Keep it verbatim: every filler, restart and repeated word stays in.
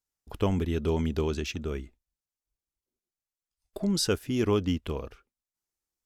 octombrie două mii douăzeci și doi. Cum să fii roditor?